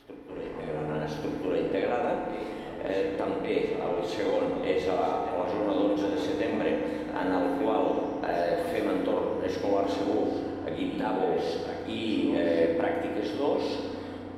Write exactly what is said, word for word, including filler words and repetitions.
Una estructura integrada. Eh, també el segon és a la, a la zona d'onze de setembre, en el qual eh, fem entorn escolar segur, guindavos i eh, pràctiques dos.